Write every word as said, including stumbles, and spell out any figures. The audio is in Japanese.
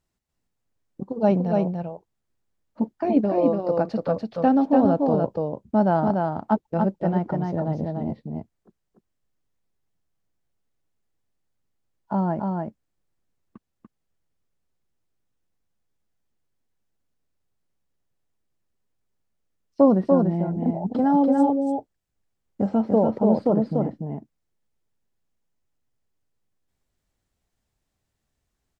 どこがいいんだろう。北海道とかちょっと北の方だと、まだ雨が降ってないかもしれないですね。はい。はい。そうですよね。でも沖縄も良さそう、楽しそうですね。